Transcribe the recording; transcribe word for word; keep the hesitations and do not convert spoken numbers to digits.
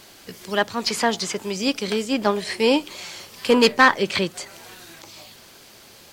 pour l'apprentissage de cette musique réside dans le fait qu'elle n'est pas écrite.